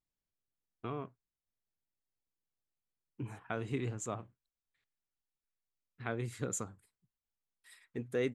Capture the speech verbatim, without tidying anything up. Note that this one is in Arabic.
اه. حبيبي يا صاحبي. حبيبي يا صاحبي. انت ايه